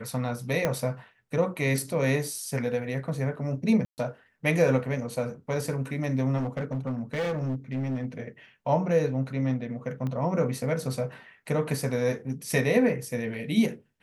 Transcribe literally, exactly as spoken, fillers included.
personas ve, o sea, creo que esto es, se le debería considerar como un crimen, o sea, venga de lo que venga, o sea, puede ser un crimen de una mujer contra una mujer, un crimen entre hombres, un crimen de mujer contra hombre o viceversa, o sea, creo que se, de- se debe, se debería